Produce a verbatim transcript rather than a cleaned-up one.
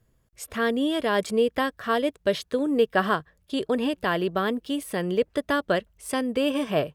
स्थानीय राजनेता खालिद पश्तून ने कहा कि उन्हें तालिबान की संलिप्तता पर संदेह है।